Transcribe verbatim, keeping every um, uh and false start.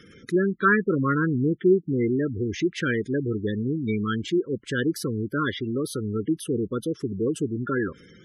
इतल्यान कांय प्रमाणांत नोकरेक मेळिल्ल्या भौशीक शाळेंतल्या भुरग्यांनी नेमांची औपचारीक संहिता आशिल्लो संघटीत स्वरुपाचो फुटबॉल सोदून काडलो.